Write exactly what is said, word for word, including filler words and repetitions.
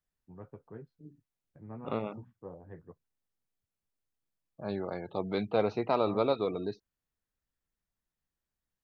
مرتب كويس، ان انا اه. اشوف هجرة. ايوه ايوه، طب انت رسيت على البلد ولا لسه؟